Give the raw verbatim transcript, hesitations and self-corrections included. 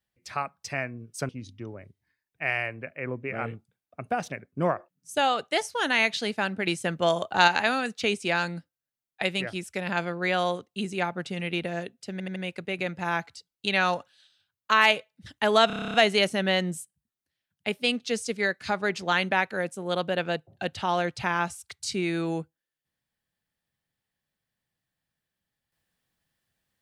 top ten something he's doing. And it'll be, right. I'm, I'm fascinated. Nora. So this one I actually found pretty simple. Uh, I went with Chase Young. I think yeah. he's going to have a real easy opportunity to to make a big impact. You know, I I love Isaiah Simmons. I think just if you're a coverage linebacker, it's a little bit of a, a taller task to